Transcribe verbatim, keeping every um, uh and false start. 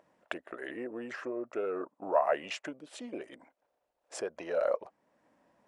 Particularly, we should uh, rise to the ceiling, said the Earl.